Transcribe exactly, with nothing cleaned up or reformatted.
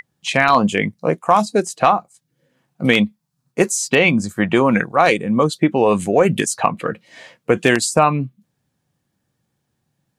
challenging. Like, CrossFit's tough. I mean, it stings if you're doing it right, and most people avoid discomfort. But there's some